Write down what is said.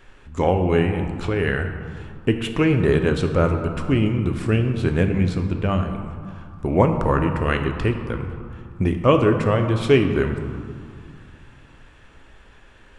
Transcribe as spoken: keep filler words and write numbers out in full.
Galway and Clare explained it as a battle between the friends and enemies of the dying, the one party trying to take them, and the other trying to save them.